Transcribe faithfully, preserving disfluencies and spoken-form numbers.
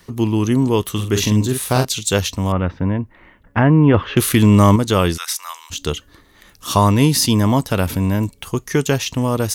Bulurim və otuz beşinci Fəcr cəşnvarəsinin ən yaxşı filmnamə caizəsini almışdır. Xanə-i Sinema tərəfindən Tokyo cəşnvarəsi